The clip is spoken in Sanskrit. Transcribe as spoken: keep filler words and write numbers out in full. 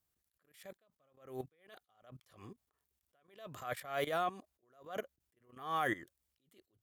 कृषकपर्वरूपेण आरब्धं तमिळभाषायाम् उळवर् तिरुनाळ् इति उच्यते